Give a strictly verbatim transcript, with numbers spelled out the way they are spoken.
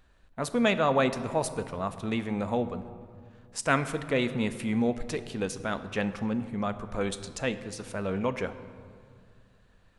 As we made our way to the hospital after leaving the Holborn, Stamford gave me a few more particulars about the gentleman whom I proposed to take as a fellow lodger.